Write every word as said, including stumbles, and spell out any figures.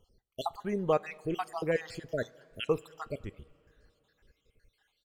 পাঁচ দিন বাদে খোলা জায়গায় এসে তাই হেনস্থাটা কাটেনি।